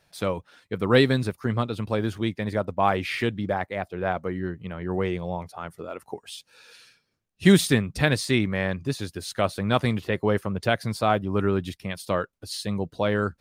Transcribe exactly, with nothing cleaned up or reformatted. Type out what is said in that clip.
So you have the Ravens. If Kareem Hunt doesn't play this week, then he's got the bye. He should be back after that, but you're, you know, you're waiting a long time for that, of course. Houston, Tennessee, man, this is disgusting. Nothing to take away from the Texans side. You literally just can't start a single player.